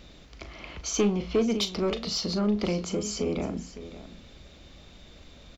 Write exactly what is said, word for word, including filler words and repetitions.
сеня федя четвертый сезон третья серия